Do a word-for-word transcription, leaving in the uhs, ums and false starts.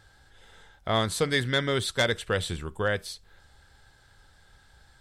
On Sunday's memo, Scott expressed his regrets.